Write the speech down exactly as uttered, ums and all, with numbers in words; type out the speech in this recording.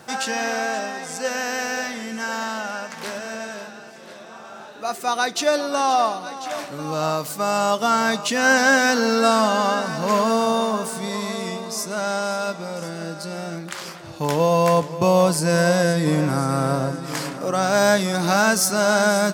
زينب وفقك الله وفقك الله في صبر جنگ حب زينب رأي حسد